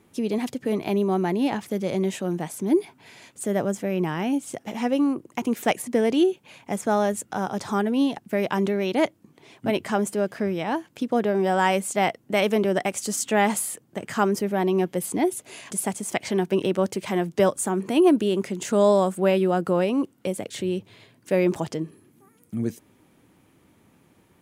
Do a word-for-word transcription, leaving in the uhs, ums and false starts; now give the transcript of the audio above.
We didn't have to put in any more money after the initial investment, so that was very nice. Having, I think, flexibility as well as uh, autonomy, very underrated when it comes to a career. People don't realize that, that even though the extra stress that comes with running a business, the satisfaction of being able to kind of build something and be in control of where you are going is actually very important. With